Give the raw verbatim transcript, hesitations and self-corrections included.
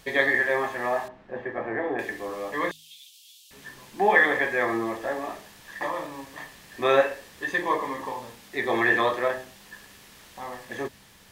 Mitä kyselemään sellainen? Essikö se on esikolla? Muu ei ole se teon nuosta, ei vaan. Mais... Et c'est quoi comme cornet? Et comme les autres, là? Ah ouais.